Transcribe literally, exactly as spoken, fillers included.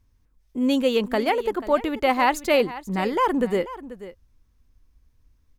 நீங்க என் கல்யாணத்துக்கு போட்டுவிட்ட hair style நல்லா இருந்தது.